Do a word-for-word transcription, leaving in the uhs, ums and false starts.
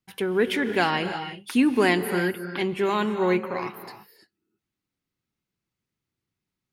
After Richard Guy, Hugh Blandford, and John Roycroft.